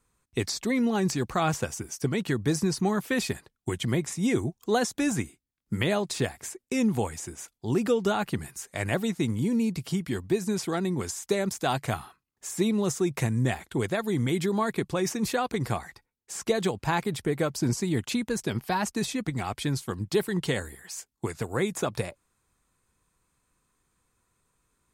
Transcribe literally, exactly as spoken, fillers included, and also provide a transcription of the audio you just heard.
It streamlines your processes to make your business more efficient, which makes you less busy. Mail checks, invoices, legal documents, and everything you need to keep your business running with Stamps dot com. Seamlessly connect with every major marketplace and shopping cart. Schedule package pickups and see your cheapest and fastest shipping options from different carriers with rates up to